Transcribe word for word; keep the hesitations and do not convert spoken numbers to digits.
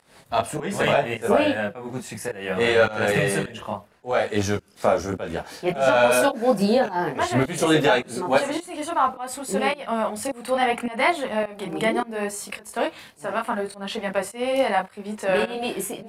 Ah, oui, c'est vrai. C'est vrai. Oui. Pas beaucoup de succès d'ailleurs. Et, euh, et... une semaine, je crois. Ouais, et je. Enfin, je veux pas le dire. Il y a des gens euh... qui vont rebondir. Hein. Moi, je me suis sur les directs. Ouais. J'avais juste une question par rapport à Sous le Soleil. Oui. Euh, on sait que vous tournez avec Nadège, euh, gagnante de Secret Story. Ça va, enfin, le tournage est bien passé, elle a pris vite. Euh... Mais, mais c'est,